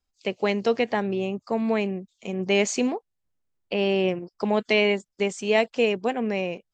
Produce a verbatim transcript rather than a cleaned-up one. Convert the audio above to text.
Te cuento que también como en, en décimo, eh, como te decía que, bueno, me,